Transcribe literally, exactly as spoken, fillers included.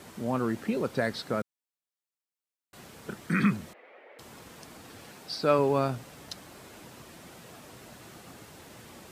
want to repeal a tax cut. So, uh,